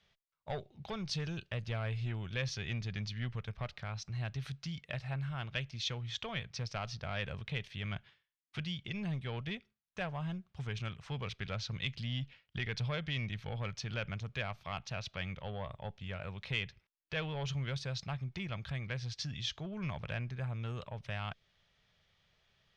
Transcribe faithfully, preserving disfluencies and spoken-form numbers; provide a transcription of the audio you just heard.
Og grunden til, at jeg hæver Lasse ind til et interview på den podcasten her, det er fordi, at han har en rigtig sjov historie til at starte sit eget advokatfirma. Fordi inden han gjorde det, der var han professionel fodboldspiller, som ikke lige ligger til højbenet i forhold til, at man så derfra tager springet over og bliver advokat. Derudover så kommer vi også til at snakke en del omkring Lasses tid i skolen, og hvordan det der har med at være